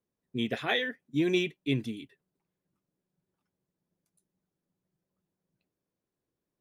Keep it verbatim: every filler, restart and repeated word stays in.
Need to hire? You need Indeed.